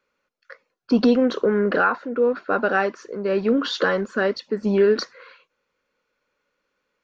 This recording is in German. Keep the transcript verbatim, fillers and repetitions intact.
Die Gegend um Grafendorf war bereits in der Jungsteinzeit besiedelt.